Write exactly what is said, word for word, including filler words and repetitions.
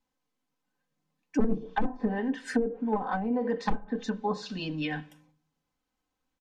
Durch Atland führt nur eine getaktete Buslinie.